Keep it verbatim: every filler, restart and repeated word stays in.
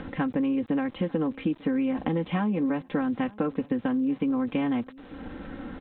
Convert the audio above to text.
Company is an artisanal pizzeria and Italian restaurant that focuses on using organics.